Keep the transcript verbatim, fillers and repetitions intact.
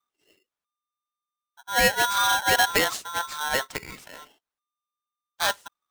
I